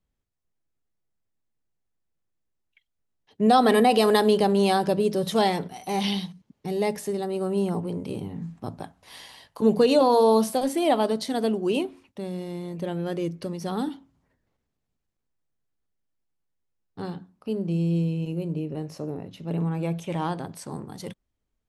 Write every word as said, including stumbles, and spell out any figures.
No, ma non è che è un'amica mia, capito? Cioè, è, è l'ex dell'amico mio, quindi vabbè. Comunque io stasera vado a cena da lui, te, te l'aveva detto, mi sa. Eh, quindi, quindi penso che ci faremo una chiacchierata, insomma. cer-